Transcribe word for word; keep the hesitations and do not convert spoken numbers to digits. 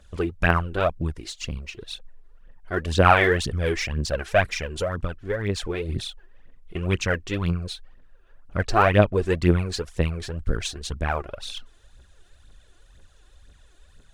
bound up with these changes. Our desires, emotions, and affections are but various ways in which our doings are tied up with the doings of things and persons about us.